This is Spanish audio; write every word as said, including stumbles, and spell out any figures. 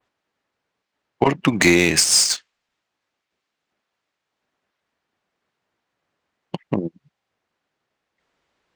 Portugués.